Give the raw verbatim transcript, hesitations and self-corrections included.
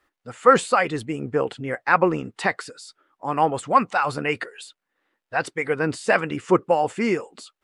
The first site is being built near Abilene, Texas, on almost one thousand acres. That's bigger than seventy football fields.